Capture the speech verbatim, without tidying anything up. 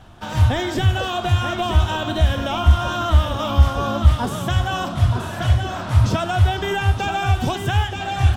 ای جناب ابا عبدالله السلام، انشالله بمیرم برات حسین.